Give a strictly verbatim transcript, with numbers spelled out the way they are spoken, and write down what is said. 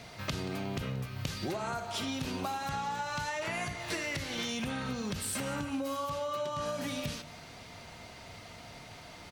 わきまえているつもり